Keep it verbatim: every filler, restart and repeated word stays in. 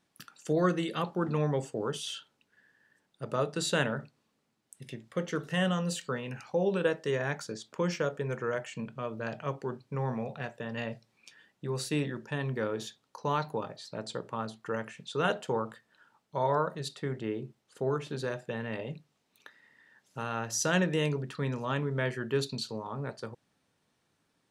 for the upward normal force about the center, if you put your pen on the screen, hold it at the axis, push up in the direction of that upward normal, F N A, you will see that your pen goes clockwise. That's our positive direction. So that torque, R is two D, force is F N A. Uh, sine of the angle between the line we measure distance along, that's a